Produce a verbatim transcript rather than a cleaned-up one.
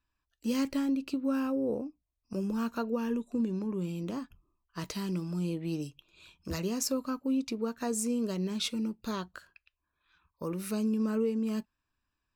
lyatandikibwawo mu mwaka gwa lukumi mu lwenda ataano mu ebiri nga lyasooka kuyitibwa Kazinga National Park oluvannyuma lw'emyaka